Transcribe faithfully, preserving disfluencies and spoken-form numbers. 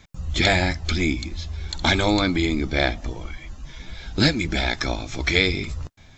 Jack, please. I know I'm being a bad boy. Let me back off, okay?